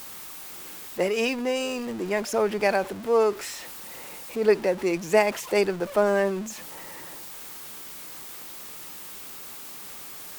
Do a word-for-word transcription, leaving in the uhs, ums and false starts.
That evening, the young soldier got out the books. He looked at the exact state of the funds.